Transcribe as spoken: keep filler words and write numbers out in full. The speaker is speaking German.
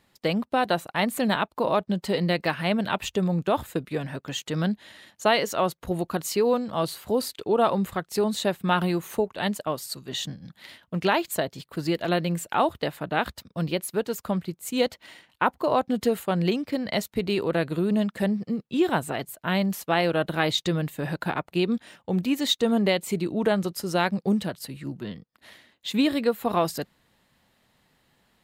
Denkbar, dass einzelne Abgeordnete in der geheimen Abstimmung doch für Björn Höcke stimmen, sei es aus Provokation, aus Frust oder um Fraktionschef Mario Vogt eins auszuwischen. Und gleichzeitig kursiert allerdings auch der Verdacht, und jetzt wird es kompliziert, Abgeordnete von Linken, S P D oder Grünen könnten ihrerseits ein, zwei oder drei Stimmen für Höcke abgeben, um diese Stimmen der C D U dann sozusagen unterzujubeln. Schwierige Voraussetzungen.